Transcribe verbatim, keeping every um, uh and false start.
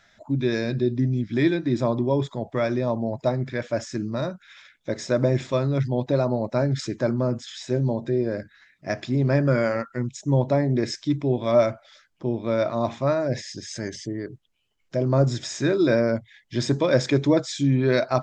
beaucoup de, de dénivelé, là, des endroits où on peut aller en montagne très facilement. Fait que c'était bien le fun, là. Je montais la montagne, puis c'est tellement difficile de monter euh, à pied. Même un- une petite montagne de ski pour, euh, pour euh, enfants, c'est c'est- c'est tellement difficile. Euh, je sais pas, est-ce que toi, tu, euh, à